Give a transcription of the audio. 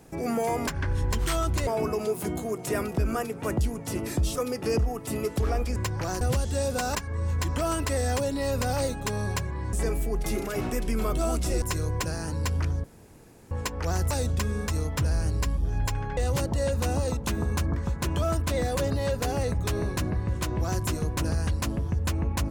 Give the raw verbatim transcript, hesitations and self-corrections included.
Umom Paulo movie kuti, I'm the money for duty. Show me the route, nikulangi whatever. You don't care whenever I go. Same footy, my baby, my Gucci. It's your plan. What I do, your plan. Yeah, whatever I do. You don't care whenever I go. What's your plan?